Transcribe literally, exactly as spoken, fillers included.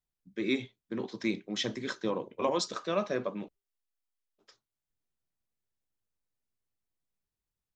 بايه بنقطتين، ومش هديك اختيارات، ولو عوزت اختيارات هيبقى بنقطه.